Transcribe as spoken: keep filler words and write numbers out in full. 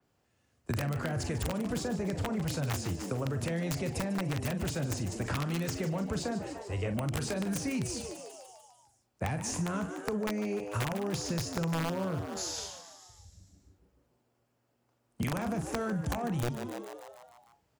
The Democrats get twenty percent, they get twenty percent of the seats. The Libertarians get ten, they get ten percent of the seats. The Communists get one percent, they get one percent of the seats. That's not the way our system works. You have a third party